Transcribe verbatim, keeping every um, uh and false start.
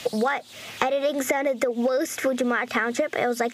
what editing sounded the worst for Jamar Township. It was like